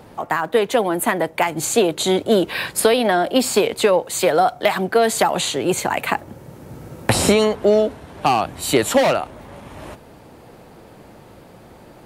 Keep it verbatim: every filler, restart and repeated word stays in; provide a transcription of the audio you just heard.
表达对郑文灿的感谢之意，所以呢，一写就写了两个小时，一起来看。新屋啊，写错了。